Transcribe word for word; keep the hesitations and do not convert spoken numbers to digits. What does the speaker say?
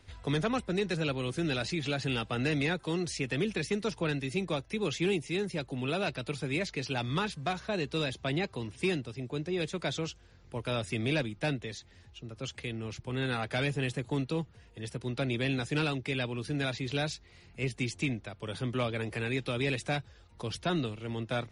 Comenzamos pendientes de la evolución de las islas en la pandemia, con siete mil trescientos cuarenta y cinco activos y una incidencia acumulada a catorce días, que es la más baja de toda España, con ciento cincuenta y ocho casos por cada cien mil habitantes. Son datos que nos ponen a la cabeza en este punto, en este punto a nivel nacional, aunque la evolución de las islas es distinta. Por ejemplo, a Gran Canaria todavía le está costando remontar